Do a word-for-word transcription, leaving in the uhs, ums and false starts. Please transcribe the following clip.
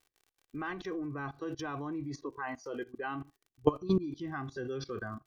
من که اون وقتا جوانی بیست و پنج ساله بودم با این یکی همصدا شدم.